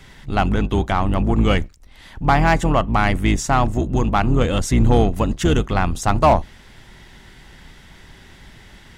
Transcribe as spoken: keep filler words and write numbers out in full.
làm đơn tố cáo nhóm buôn người. Bài hai trong loạt bài vì sao vụ buôn bán người ở Sinh Hồ vẫn chưa được làm sáng tỏ.